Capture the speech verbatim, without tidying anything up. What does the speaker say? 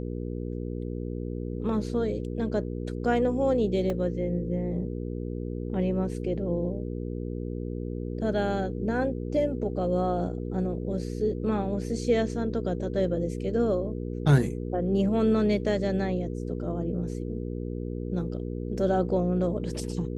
まあそういう、なんか都会の方に出れば全然ありますけど、ただ何店舗かは、あの、おす、まあお寿司屋さんとか例えばですけど、はい。日本のネタじゃないやつとかはありますよ。なんかドラゴンロールとか。